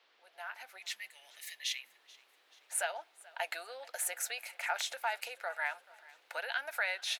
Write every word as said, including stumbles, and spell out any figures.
would not have reached my goal of finishing. So, I Googled a six-week Couch to five K program, put it on the fridge,